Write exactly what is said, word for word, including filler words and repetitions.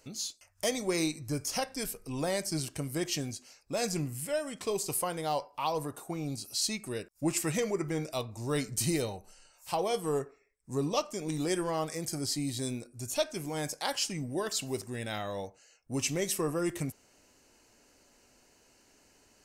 Anyway, Detective Lance's convictions lands him very close to finding out Oliver Queen's secret, which for him would have been a great deal. However, reluctantly later on into the season, Detective Lance actually works with Green Arrow, which makes for a very confusing